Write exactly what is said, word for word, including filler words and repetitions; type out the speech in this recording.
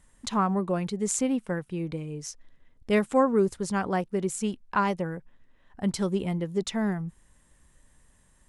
Tom were going to the city for a few days. Therefore, Ruth was not likely to see either until the end of the term.